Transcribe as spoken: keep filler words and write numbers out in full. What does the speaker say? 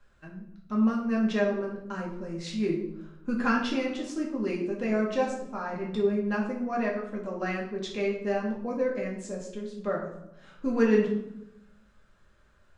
Among them, gentlemen, I place you, who conscientiously believe that they are justified in doing nothing whatever for the land which gave them or their ancestors birth, who would